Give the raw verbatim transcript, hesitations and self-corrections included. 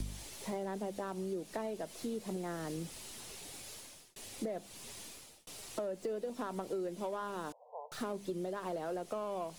ใช้ร้านประจำอยู่ใกล้กับที่ทำงานแบบเออเจอด้วยความบังเอิญเพราะว่าขอข้าวกินไม่ได้แล้วแล้วก็